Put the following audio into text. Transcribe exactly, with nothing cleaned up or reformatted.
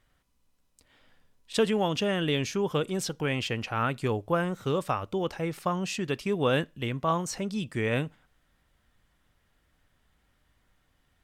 社群网站脸书和 Instagram 审查有关合法堕胎方式的贴文，联邦参议员